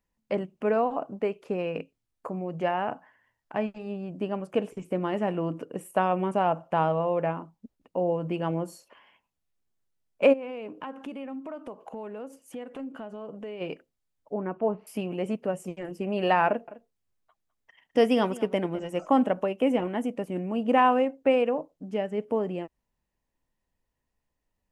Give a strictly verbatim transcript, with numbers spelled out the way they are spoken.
el pro de que como ya hay, digamos que el sistema de salud está más adaptado ahora, o digamos, eh, adquirieron protocolos, ¿cierto? En caso de una posible situación similar. Entonces, digamos que tenemos ese contra. Puede que sea una situación muy grave, pero ya se podría